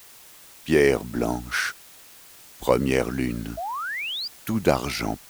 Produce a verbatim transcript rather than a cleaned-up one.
Pierre blanche, première lune, tout d'argent